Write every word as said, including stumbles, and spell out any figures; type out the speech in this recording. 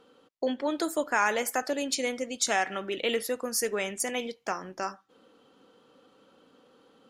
Un punto focale è stato l'incidente di Chernobyl e le sue conseguenze negli ottanta.